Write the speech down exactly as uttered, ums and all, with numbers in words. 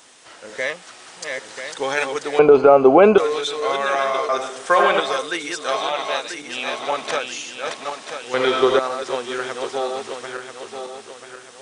Okay? Yeah, okay. Go ahead and put the windows down. The windows are, uh, the front windows at least, are automatic, meaning it's one touch. Windows go down on its own. You don't have to hold.